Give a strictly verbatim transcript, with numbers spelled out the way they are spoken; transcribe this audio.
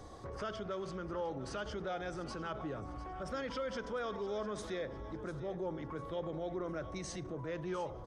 Sad ću da uzmem drogu, sad ću da, ne znam, se napijam. Pa stani čovječe, tvoja odgovornost je i pred Bogom i pred tobom ogromna, ti si pobedio.